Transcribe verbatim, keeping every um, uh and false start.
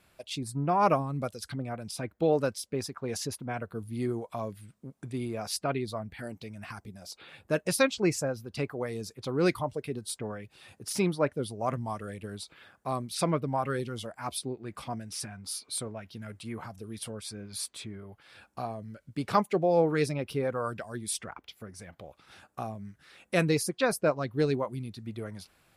that she's not on, but that's coming out in Psych Bull. That's basically a systematic review of the uh, studies on parenting and happiness that essentially says the takeaway is it's a really complicated story. It seems like there's a lot of moderators. Um, some of the moderators are absolutely common sense. So like, you know, do you have the resources to um, be comfortable raising a kid, or are you strapped, for example? Um, and they suggest that like really what we need to be doing is